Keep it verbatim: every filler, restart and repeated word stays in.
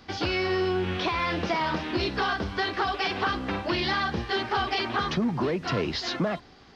You can tell we've got the Colgate Pump. We love the Colgate Pump. Two great tastes. Mac